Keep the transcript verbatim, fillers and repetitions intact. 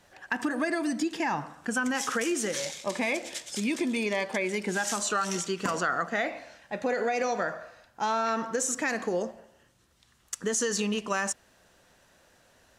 I put it right over the decal because I'm that crazy, okay? So you can be that crazy because that's how strong these decals are, okay? I put it right over. Um, this is kind of cool. This is Unique Glass.